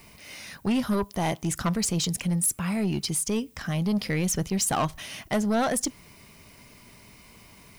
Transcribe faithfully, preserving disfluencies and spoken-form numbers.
We hope that these conversations can inspire you to stay kind and curious with yourself, as well as to